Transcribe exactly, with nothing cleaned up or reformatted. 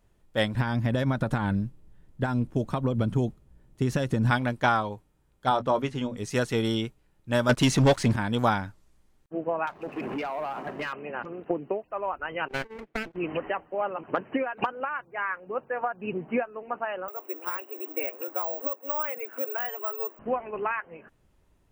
แปลงทางให้ได้มาตรฐานดังผู้ขับรถบรรทุกที่ใช้เส้นทางดังกล่าวกล่าวต่อวิทยุเอเชียเสรีในวันที่สิบหกสิงหาคมนี้ว่ากูก็รักลูกปิ่นเที่ยวล่ะทันยามนี่นะมันฝนตกตลอดนะยันดินบ่จับก้อนมันเจือนมันลาดยางเบิดแต่ว่าดินเจือนลงมาใส่แล้วก็เป็นทางที่ดินแดงคือเก่ารถน้อยนี่ขึ้นได้แต่ว่ารถพ่วงรถลากนี่